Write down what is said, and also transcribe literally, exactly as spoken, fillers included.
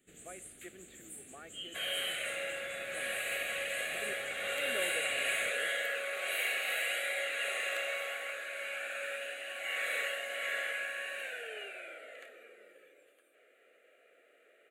advice given to my kids. I know that I'm